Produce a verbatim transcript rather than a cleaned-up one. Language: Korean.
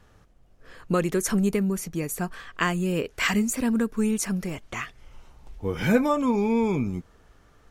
머리도 정리된 모습이어서 아예 다른 사람으로 보일 정도였다. 어, 해마는